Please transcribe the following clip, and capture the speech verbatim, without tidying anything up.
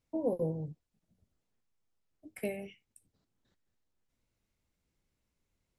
Oh, ok.